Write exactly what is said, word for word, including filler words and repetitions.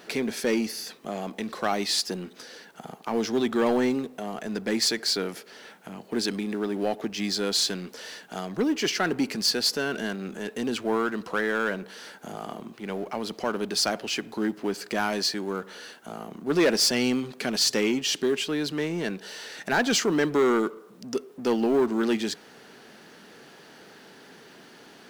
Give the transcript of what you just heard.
came to faith um, in Christ, and uh, I was really growing uh, in the basics of uh, what does it mean to really walk with Jesus, and um, really just trying to be consistent and in His Word and prayer. And um, you know, I was a part of a discipleship group with guys who were um, really at the same kind of stage spiritually as me, and and I just remember the, the Lord really just